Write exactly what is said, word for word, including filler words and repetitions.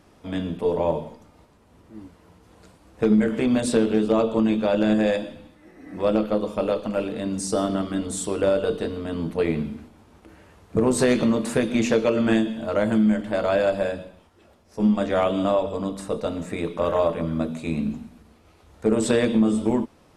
मिन तुराब, फिर मिट्टी में से ग़िज़ा को निकाला है। वलक़द ख़लक़नल इंसान मिन सुलालतिन मिन तीन, फिर उसे एक नुत्फ़े की शक्ल में रहम में ठहराया है। सुम्मा जअलनाहु नुत्फ़तन फ़ी क़रारिन मकीन, फिर उसे एक मज़बूत